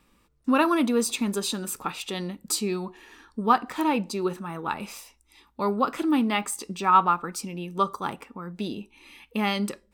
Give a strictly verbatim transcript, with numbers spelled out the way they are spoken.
What I want to do is transition this question to what could I do with my life? Or what could my next job opportunity look like or be? And